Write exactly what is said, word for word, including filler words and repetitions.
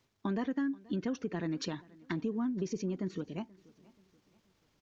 Ondarretan, Intxaustitarren etxea. Antiguan bizi zineten zuek ere.